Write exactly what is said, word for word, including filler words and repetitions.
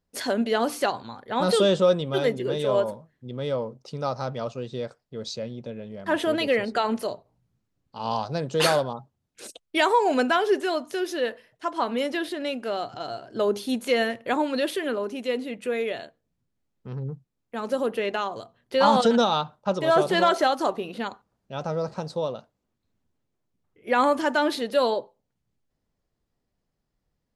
层比较小嘛，然后就那所以说你就那们你们几个桌子。有你们有听到他描述一些有嫌疑的人员吗？他说那个人或者说是刚走，啊，那你追到了吗？然后我们当时就就是他旁边就是那个呃楼梯间，然后我们就顺着楼梯间去追人，嗯哼。然后最后追到了，追到啊，了，真的啊？他怎追到么说？他说，追到小草坪上，然后他说他看错了。然后他当时就